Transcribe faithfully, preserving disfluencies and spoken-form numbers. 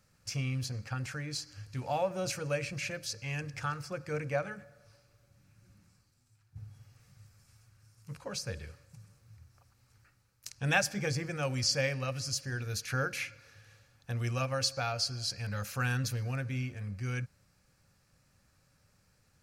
teams and countries. Do all of those relationships and conflict go together? Of course they do. And that's because even though we say love is the spirit of this church, and we love our spouses and our friends, we want to be in good